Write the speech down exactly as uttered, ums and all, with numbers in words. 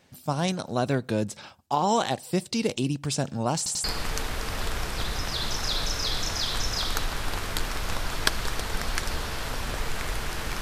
fine leather goods, all at fifty to eighty percent less.